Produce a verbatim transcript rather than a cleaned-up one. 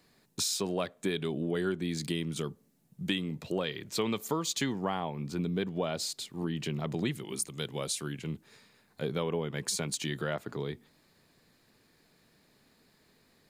selected where these games are being played. So in the first two rounds in the Midwest region, I believe it was the Midwest region, uh, that would only make sense geographically.